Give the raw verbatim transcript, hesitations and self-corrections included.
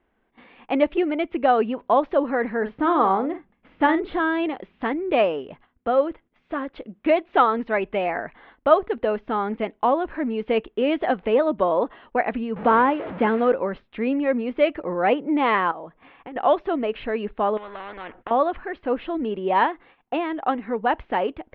And a few minutes ago, you also heard her song, Sunshine Sunday. Both such good songs right there. Both of those songs and all of her music is available wherever you buy, download, or stream your music right now. And also make sure you follow along on all of her social media and on her website,